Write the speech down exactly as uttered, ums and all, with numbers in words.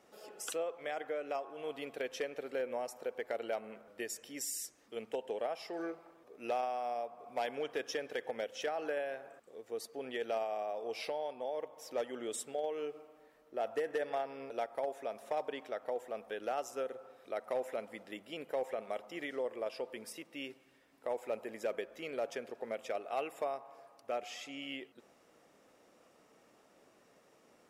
să meargă la unul dintre centrele noastre pe care le-am deschis în tot orașul, la mai multe centre comerciale, vă spun, e la Auchan Nord, la Julius Mall, la Dedeman, la Kaufland Fabric, la Kaufland pe Lazar, la Kaufland Vidrighin, Kaufland Martirilor, la Shopping City, Kaufland Elizabetin, la centru comercial Alfa, dar și